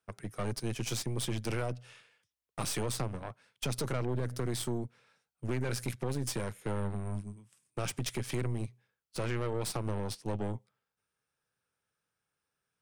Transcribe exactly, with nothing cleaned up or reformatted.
Napríklad je to niečo, čo si musíš držať asi osamela. Častokrát ľudia, ktorí sú v líderských pozíciách na špičke firmy, zažívajú osamelosť, lebo